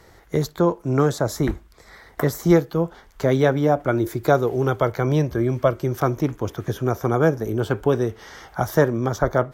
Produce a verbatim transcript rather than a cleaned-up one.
Esto no es así. Es cierto que ahí había planificado un aparcamiento y un parque infantil, puesto que es una zona verde y no se puede hacer más